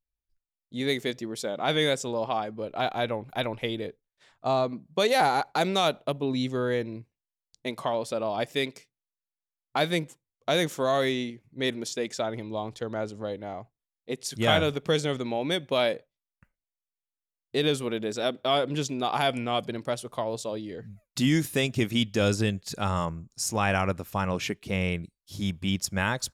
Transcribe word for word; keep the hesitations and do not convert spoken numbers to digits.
You think fifty percent? I think that's a little high, but I, I don't I don't hate it. Um, but yeah, I, I'm not a believer in in Carlos at all. I think I think I think Ferrari made a mistake signing him long term as of right now. It's yeah. kind of the prisoner of the moment, but it is what it is. I, I'm just not. I have not been impressed with Carlos all year. Do you think if he doesn't um, slide out of the final chicane, he beats Max?